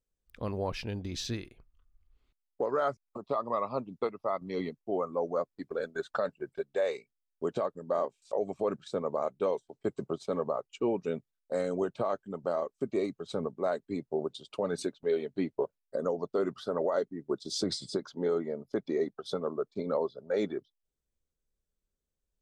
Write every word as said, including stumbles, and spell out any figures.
on Washington, D C? Well, Ralph, we're talking about one hundred thirty-five million poor and low-wealth people in this country today. We're talking about over forty percent of our adults, fifty percent of our children, and we're talking about fifty-eight percent of Black people, which is twenty-six million people, and over thirty percent of white people, which is sixty-six million, fifty-eight percent of Latinos and natives.